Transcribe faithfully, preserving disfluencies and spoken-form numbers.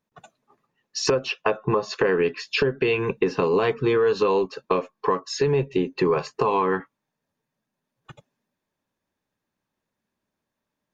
Such atmospheric stripping is a likely result of proximity to a star.